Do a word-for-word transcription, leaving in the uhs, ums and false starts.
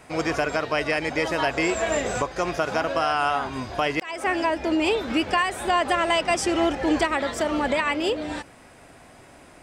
मोदी सरकार पाहिजे आणि देशासाठी भक्कम सरकार पाहिजे. काय सांगाल तुम्ही, विकास झालाय का शिरूर तुमच्या हडपसरमध्ये? आणि